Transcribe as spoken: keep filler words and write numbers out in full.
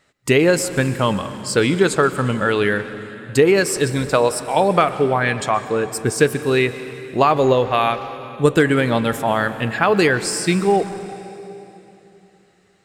Deus Bencomo. So you just heard from him earlier. Deus is going to tell us all about Hawaiian chocolate, specifically Lavaloha, what they're doing on their farm, and how they are single